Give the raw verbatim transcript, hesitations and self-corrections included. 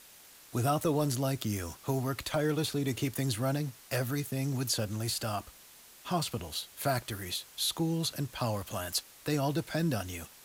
Without the ones like you, who work tirelessly to keep things running, everything would suddenly stop. Hospitals, factories, schools, and power plants, they all depend on you.